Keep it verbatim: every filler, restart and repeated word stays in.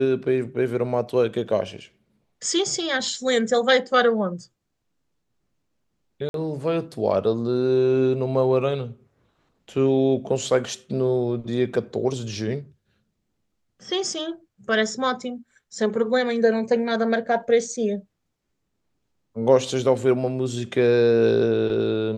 para ir, para ir ver uma atuação. O que é que achas? Sim, sim, acho excelente. Ele vai atuar aonde? Ele vai atuar ali numa arena. Tu consegues no dia catorze de junho? Sim, sim, parece-me ótimo. Sem problema, ainda não tenho nada marcado para esse dia. Gostas de ouvir uma música